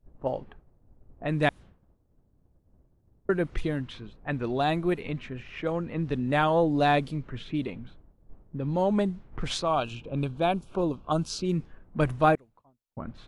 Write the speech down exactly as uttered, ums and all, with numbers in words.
fault, and that appearances and the languid interest shown in the now lagging proceedings, the moment presaged an event full of unseen but vital consequence.